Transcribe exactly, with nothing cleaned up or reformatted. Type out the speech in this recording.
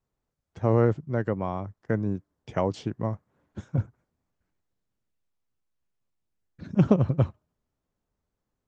他会那个吗？跟你调情吗？